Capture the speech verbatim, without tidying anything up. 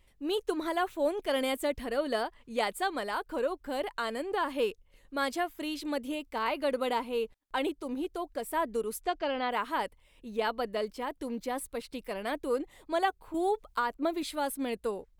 मी तुम्हाला फोन करण्याचं ठरवलं याचा मला खरोखर आनंद आहे. माझ्या फ्रीजमध्ये काय गडबड आहे आणि तुम्ही तो कसा दुरुस्त करणार आहात याबद्दलच्या तुमच्या स्पष्टीकरणातून मला खूप आत्मविश्वास मिळतो.